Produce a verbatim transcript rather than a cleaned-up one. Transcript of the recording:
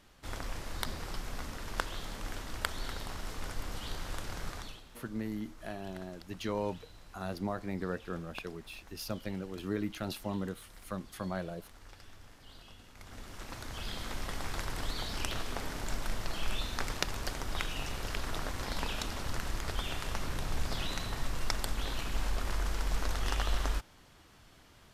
Offered me uh, the job as marketing director in Russia, which is something that was really transformative for, for my life.